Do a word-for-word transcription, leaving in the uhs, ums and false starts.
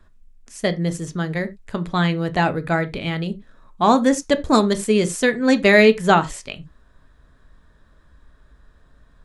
said Missus Munger, complying without regard to Annie. "All this diplomacy is certainly very exhausting."